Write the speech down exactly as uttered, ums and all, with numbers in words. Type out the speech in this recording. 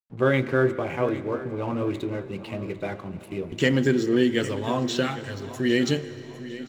very encouraged by how he's working. We all know he's doing everything he can to get back on the field. He came into this league as a long shot, as a free agent.